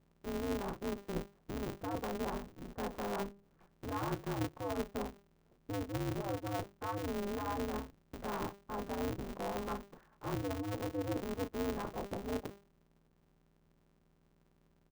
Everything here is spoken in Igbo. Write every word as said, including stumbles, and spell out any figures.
nri na oke mmụta agaghị gachara n'aka nke ọzọ, iji ndị ọzọ a na-ele anya ga-agaghị nke ọma, a ga-enwe obere nrụpụ na okpomọkụ.